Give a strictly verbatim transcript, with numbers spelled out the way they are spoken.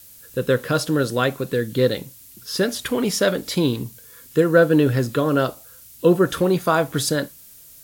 that their customers like what they're getting. Since twenty seventeen, their revenue has gone up over twenty-five percent.